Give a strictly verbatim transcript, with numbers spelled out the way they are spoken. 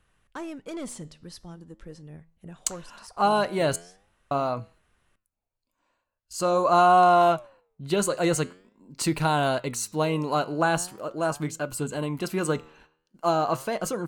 I am innocent, responded the prisoner in a hoarse discreet Uh, yes. Uh, so, uh, just like, I guess, like, to kind of explain like, last last week's episode's ending, just because, like, uh, a, fa- a certain